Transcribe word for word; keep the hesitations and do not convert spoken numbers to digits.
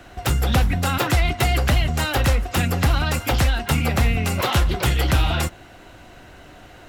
लगता है जैसे सारे संसार की शादी है आज मेरे यार।